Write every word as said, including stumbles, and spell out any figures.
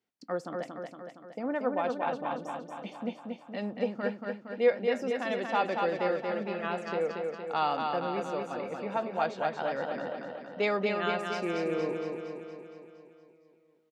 or something. Or something. They would never watch Bad Moms, and they were. They were this was kind of a topic where they were kind of being asked to. Um, the movie's so funny. If you haven't watched it, I highly recommend it. They were being asked to